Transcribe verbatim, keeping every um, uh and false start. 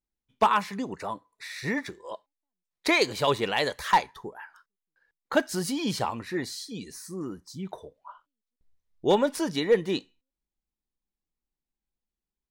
八十六章使者。这个消息来得太突然了，可仔细一想是细思极恐啊。我们自己认定